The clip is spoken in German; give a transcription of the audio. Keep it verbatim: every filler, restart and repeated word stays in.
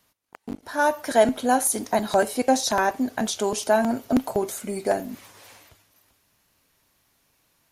Ein paar Krempler sind ein häufiger Schaden an Stoßstangen und Kotflügeln.